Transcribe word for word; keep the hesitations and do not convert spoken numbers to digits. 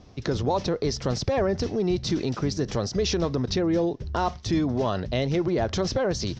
Because water is transparent, we need to increase the transmission of the material up to one, and here we have transparency.